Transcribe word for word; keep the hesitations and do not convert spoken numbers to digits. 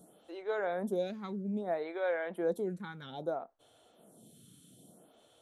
一个人觉得他污蔑，一个人觉得就是他拿的。